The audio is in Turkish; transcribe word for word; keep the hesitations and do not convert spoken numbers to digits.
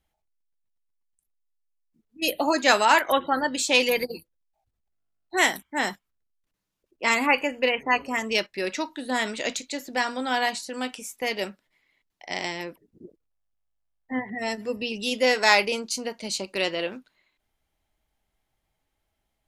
Bir hoca var, o sana bir şeyleri he he yani herkes bireysel kendi yapıyor. Çok güzelmiş. Açıkçası ben bunu araştırmak isterim. Ee, hı hı, bu bilgiyi de verdiğin için de teşekkür ederim.